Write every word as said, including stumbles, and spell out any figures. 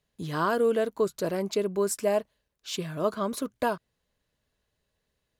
ह्या रोलर कोस्टरांचेर बसल्यार शेळो घाम सुट्टा.